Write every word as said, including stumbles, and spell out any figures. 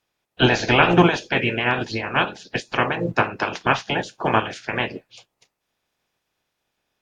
Les glàndules perineals i anals es troben tant als mascles com a les femelles.